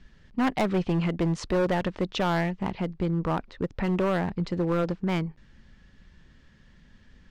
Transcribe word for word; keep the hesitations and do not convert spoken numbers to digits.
Not everything had been spilled out of the jar that had been brought with Pandora into the world of men.